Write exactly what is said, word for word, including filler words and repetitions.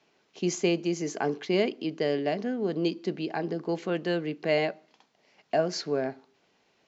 He said this is unclear if the latter will need to be undergo further repair elsewhere.